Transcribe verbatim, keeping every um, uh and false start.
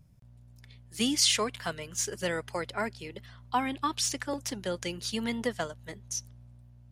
These shortcomings, the report argued, are an obstacle to building human development.